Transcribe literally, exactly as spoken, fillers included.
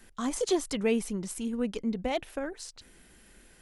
I suggested racing to see who would get into bed first.